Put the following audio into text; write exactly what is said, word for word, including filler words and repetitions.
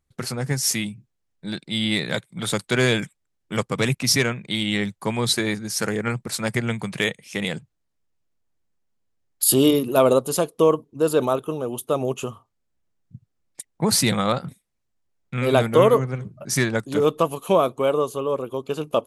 Personajes sí. L- Y ac- los actores, del- los papeles que hicieron y el cómo se desarrollaron los personajes lo encontré genial. Sí, la verdad, ese actor desde Malcolm me gusta mucho. ¿Cómo se llamaba? No, El no, no me actor, recuerdo. el- Sí, el actor. yo tampoco me acuerdo, solo recuerdo que es el papá.